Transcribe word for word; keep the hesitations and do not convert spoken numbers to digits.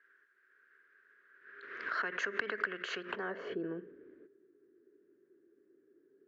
Хочу переключить на Афину.